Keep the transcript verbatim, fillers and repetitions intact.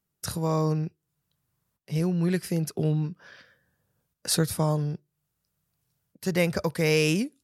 het gewoon heel moeilijk vind om een soort van te denken, oké, okay,